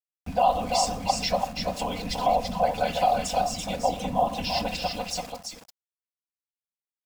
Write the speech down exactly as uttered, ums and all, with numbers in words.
Dadurch sind Mannschaften mit solchen Strafen bei gleicher Anzahl Siege automatisch schlechter platziert.